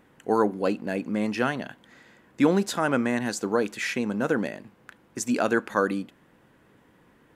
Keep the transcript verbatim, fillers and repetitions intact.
or a white knight mangina. The only time a man has the right to shame another man is the other party